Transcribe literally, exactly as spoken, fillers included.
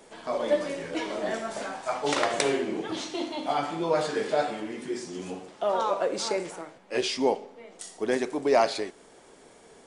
How are you, my dear? Oh, I'm very new. Ah, kí ló wá ṣẹlẹ̀ káàkiri rí fèsì yín mọ́. Oh, iṣẹ́ ni sir. Ẹ sure. Kò dẹ̀ jẹ́ pé bóyá ṣe.